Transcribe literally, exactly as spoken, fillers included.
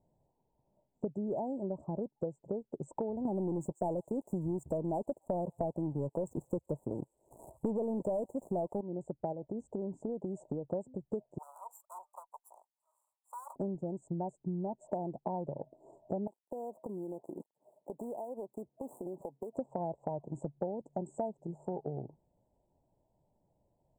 The D A in the Gerrit district is calling on the municipality to use donated firefighting vehicles effectively. We will engage with local municipalities to ensure these vehicles protect lives and property. Fire engines must not stand idle. They must serve communities. The D A will keep pushing for better firefighting support and safety for all.